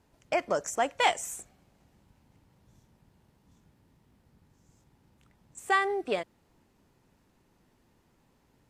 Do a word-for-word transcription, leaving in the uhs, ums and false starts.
it looks like this. 三点